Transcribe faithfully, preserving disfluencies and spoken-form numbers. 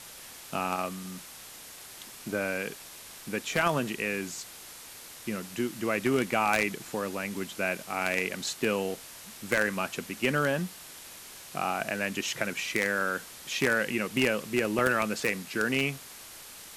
Um, the the challenge is, you know, do do I do a guide for a language that I am still very much a beginner in, uh, and then just kind of share share you know be a be a learner on the same journey